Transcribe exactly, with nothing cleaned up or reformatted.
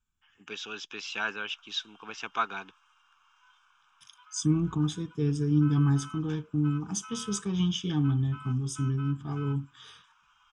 com pessoas especiais, eu acho que isso nunca vai ser apagado. Sim, com certeza, ainda mais quando é com as pessoas que a gente ama, né? Como você mesmo falou.